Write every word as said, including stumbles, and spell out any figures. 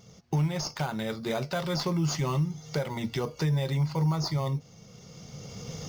Un escáner de alta resolución permitió obtener información